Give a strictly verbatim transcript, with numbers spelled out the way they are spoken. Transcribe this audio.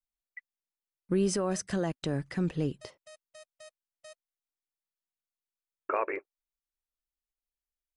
Resource collector complete. Copy.